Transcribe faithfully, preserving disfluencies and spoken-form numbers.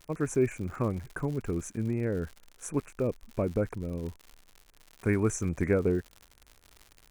Conversation hung comatose in the air, switched up by Bechamel. They listened together.